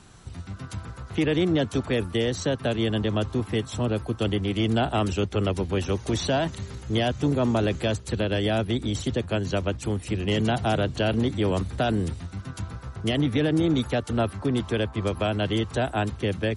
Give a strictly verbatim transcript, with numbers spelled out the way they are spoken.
Firariany ny antoko R D S tarian'Andria Matoa Fetson Rakoto Andrenirina amin'izao taona vaovao izao kosa ny ahatonga amin'ny malagasy tsirairay avy hisitraka ny zava-tsoa ny firenena ara-jariny eo amin'ny taniny. Ny any ivelany mikatona avokoa ny toeram-pivavahana rehetra any Quebec